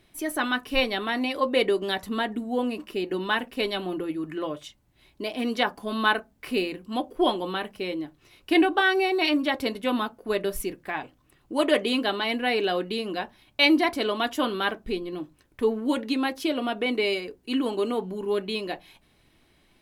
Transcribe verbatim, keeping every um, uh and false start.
Siasa ma Kenya mane obedo ng'at maduong' e kedo mar Kenya mondo oyud loch. Ne en jakom mar ker mokwongo mar Kenya. Kendo bang'e ne en jatend joma kwedo sirkal. Wuod Odinga ma en Raila Odinga en jatelo machon mar pinyno. To wuod gi machielo ma bende iluongo no Oburu Odinga